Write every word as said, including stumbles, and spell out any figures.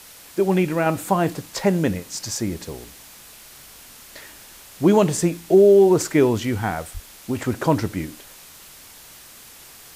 that will need around five to ten minutes to see it all. We want to see all the skills you have which would contribute